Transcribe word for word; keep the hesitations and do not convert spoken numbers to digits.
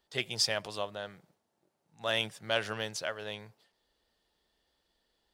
taking samples of them, length, measurements, everything.